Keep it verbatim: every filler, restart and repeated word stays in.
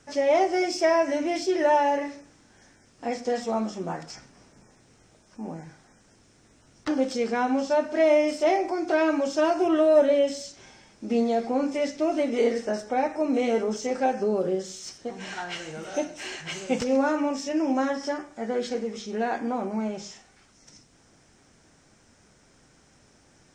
Xa é deixar de vixilar. A esta soamos en marcha. Como é? Cando chegamos a presa encontramos a Dolores. Viña con cesto de berzas para comer os segadores. E o amor se non marcha e deixa de vixilar. Non, non é iso.